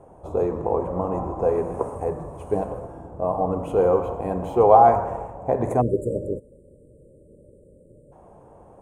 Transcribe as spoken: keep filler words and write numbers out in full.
state employees money that they had, had spent uh, on themselves. And so I had to come to terms with